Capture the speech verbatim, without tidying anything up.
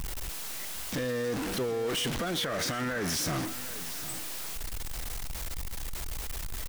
えー、っと出版社はサンライズさん、